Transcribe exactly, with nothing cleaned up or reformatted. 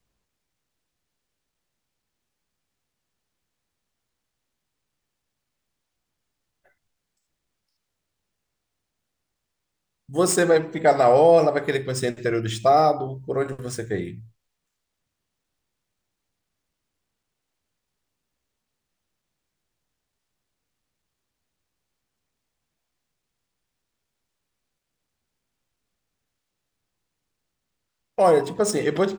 Você vai ficar na orla, vai querer conhecer o interior do estado? Por onde você quer ir? Olha, tipo assim, eu vou te